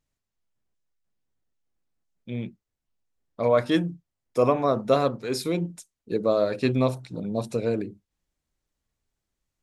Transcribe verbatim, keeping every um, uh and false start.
مم. هو اكيد طالما الذهب اسود يبقى اكيد نفط، لان النفط غالي.